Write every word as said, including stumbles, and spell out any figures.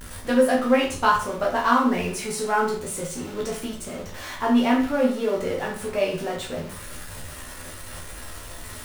There was a great battle, but the Almains who surrounded the city were defeated, and the emperor yielded and forgave Ledgwin.